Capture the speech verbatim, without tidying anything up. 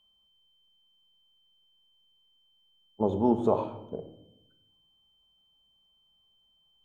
مظبوط، صح.